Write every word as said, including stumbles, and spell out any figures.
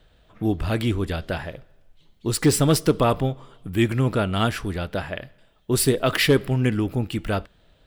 वो भागी हो जाता है, उसके समस्त पापों विघ्नों का नाश हो जाता है, उसे अक्षय पुण्य लोकों की प्राप्ति